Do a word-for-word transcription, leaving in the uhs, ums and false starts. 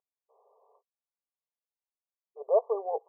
You definitely won't